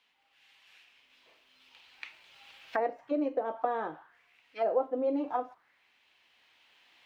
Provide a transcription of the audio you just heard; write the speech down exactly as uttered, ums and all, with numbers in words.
Fair skin itu apa? Ya, what's the meaning of